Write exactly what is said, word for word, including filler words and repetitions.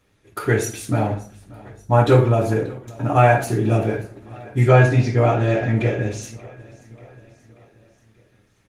crisp smell. My dog loves it, and I absolutely love it. You guys need to go out there and get this.